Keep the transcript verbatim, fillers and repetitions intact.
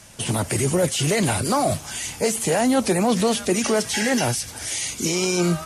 Es una película chilena, no. Este año tenemos dos películas chilenas. Y